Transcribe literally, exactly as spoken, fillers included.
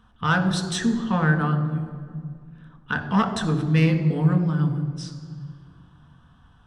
I was too hard on you. I ought to have made more allowance.